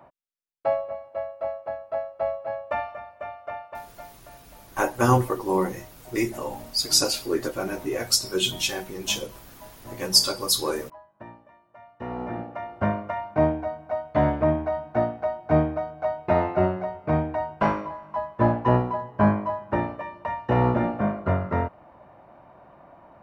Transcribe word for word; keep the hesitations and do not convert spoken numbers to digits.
At Bound for Glory, Lethal successfully defended the X Division Championship against Douglas Williams.